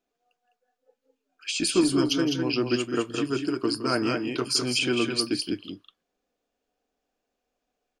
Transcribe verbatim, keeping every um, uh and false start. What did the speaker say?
W ścisłym znaczeniu może być prawdziwe tylko zdanie i to w sensie logistyki.